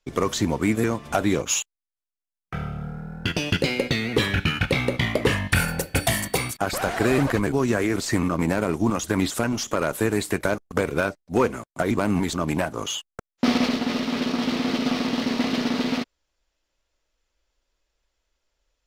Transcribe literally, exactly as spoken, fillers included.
el próximo vídeo, adiós. Hasta creen que me voy a ir sin nominar a algunos de mis fans para hacer este tag, ¿verdad? Bueno, ahí van mis nominados.